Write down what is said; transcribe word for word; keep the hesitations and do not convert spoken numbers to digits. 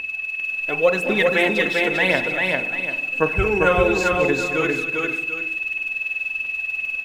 And what is the what advantage, is the advantage to man? man? For who knows what is good is good.